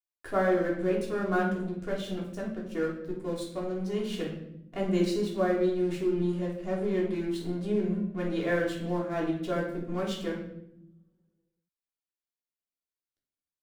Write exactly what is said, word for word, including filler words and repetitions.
require a greater amount of depression of temperature to cause condensation, and this is why we usually have heavier dews in June when the air is more highly charged with moisture.